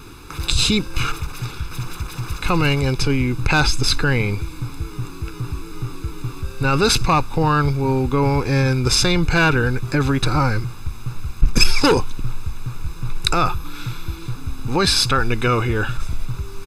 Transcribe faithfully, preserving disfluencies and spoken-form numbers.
keep coming until you pass the screen. Now this popcorn will go in the same pattern every time. Ah, voice is starting to go here.